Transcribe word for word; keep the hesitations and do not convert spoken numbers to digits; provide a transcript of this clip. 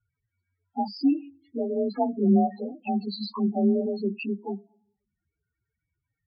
Así logró el campeonato ante sus compañeros de equipo.